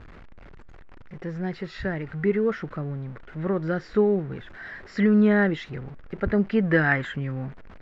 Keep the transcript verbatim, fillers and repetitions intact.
Это значит, шарик берешь у кого-нибудь, в рот засовываешь, слюнявишь его и потом кидаешь в него.